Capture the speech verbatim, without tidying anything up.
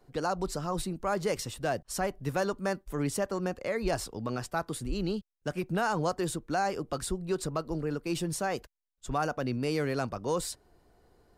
kalabot sa housing project sa syudad. Site development for resettlement areas o mga status niini, lakip na ang water supply o pagsugyot sa bagong relocation site. Sumala pa ni Mayor Nilang Pagos,